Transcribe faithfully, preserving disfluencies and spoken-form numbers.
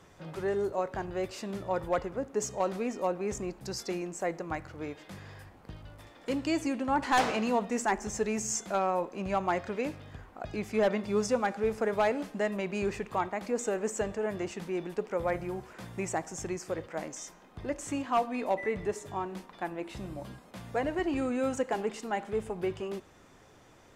grill or convection or whatever, this always always needs to stay inside the microwave. In case you do not have any of these accessories uh, in your microwave, uh, if you haven't used your microwave for a while, then maybe you should contact your service center and they should be able to provide you these accessories for a price. Let's see how we operate this on convection mode. Whenever you use a convection microwave for baking,